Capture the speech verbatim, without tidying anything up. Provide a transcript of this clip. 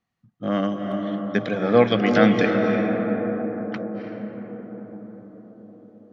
Ah, depredador dominante.